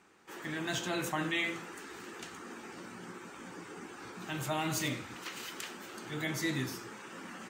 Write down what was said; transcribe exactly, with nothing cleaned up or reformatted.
international funding and financing. You can see this.